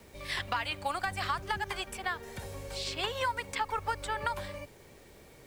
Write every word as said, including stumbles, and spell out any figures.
বাড়ির কোনো কাজে হাত লাগাতে দিচ্ছে না, সেই অমিত ঠাকুরপোর জন্য